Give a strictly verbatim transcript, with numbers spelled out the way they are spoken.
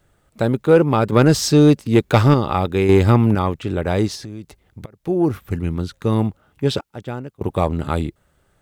تٔمہِ کٔر مادھونَس سۭتۍ 'یہ کہاں آ گئے ہم' ناوٕچہِ لڑایہِ سۭتۍ بھرپوٗر فِلمہِ منٛز کٲم، یۄسہٕ اچانک رُکاونہٕ آیہِ۔